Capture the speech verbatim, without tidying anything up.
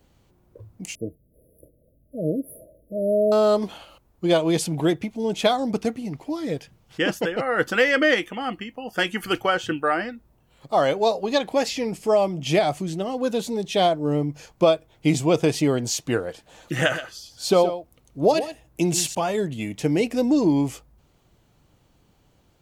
Interesting. All right. Um, we got we got some great people in the chat room, but they're being quiet. Yes, they are. It's an A M A. Come on, people. Thank you for the question, Brian. All right. Well, we got a question from Jeff, who's not with us in the chat room, but he's with us here in spirit. Yes. So, so what, what inspired you to make the move